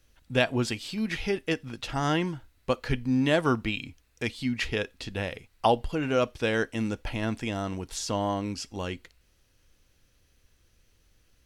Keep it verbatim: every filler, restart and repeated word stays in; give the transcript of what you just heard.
that was a huge hit at the time, but could never be a huge hit today. I'll put it up there in the pantheon with songs like